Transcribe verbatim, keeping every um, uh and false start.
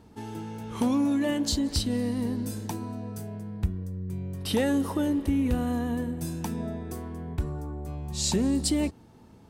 忽然之间，天昏地暗，世界。